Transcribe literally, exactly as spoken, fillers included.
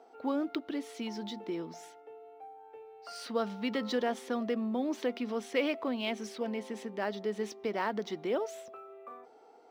quanto preciso de Deus. Sua vida de oração demonstra que você reconhece sua necessidade desesperada de Deus?